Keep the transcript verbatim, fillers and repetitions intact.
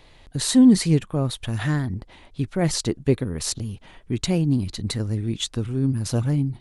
As soon as he had grasped her hand, he pressed it vigorously, retaining it until they reached the Rue Mazarine.